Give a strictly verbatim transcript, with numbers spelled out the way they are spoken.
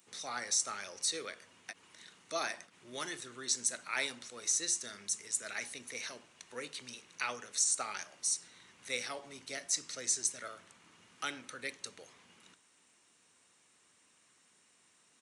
apply a style to it. But one of the reasons that I employ systems is that I think they help break me out of styles. They help me get to places that are unpredictable.